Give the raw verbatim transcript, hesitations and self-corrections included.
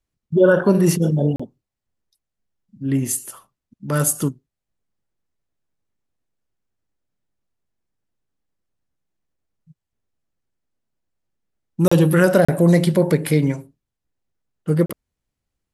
Yo la condicionaría. Listo. Vas tú. No, yo prefiero trabajar con un equipo pequeño. Lo que